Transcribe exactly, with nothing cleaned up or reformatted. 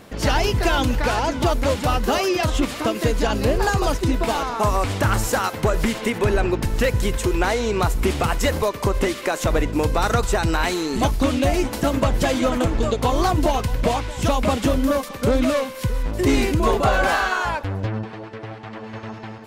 চাই কাম কাজ যত বাধাই আসুক থামতে জানে না মাস্তি বাদ তাসা বয় ভিত্তি বললাম গো ভিতরে কিছু নাই মাস্তি বাজের পক্ষ থেকে সবার ঈদ মোবারক জানাই মক্ক নেই থামবার চাই অনেক কিন্তু করলাম বট বট সবার জন্য রইল ঈদ মোবারক।